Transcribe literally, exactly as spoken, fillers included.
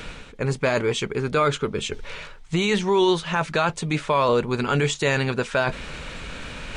and his bad bishop is a dark square bishop. These rules have got to be followed with an understanding of the fact